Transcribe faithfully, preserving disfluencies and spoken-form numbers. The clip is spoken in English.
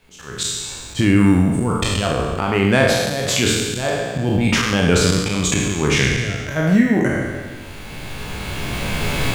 to work together. I mean, that's that's just, that will be tremendous if it comes to fruition. Have you,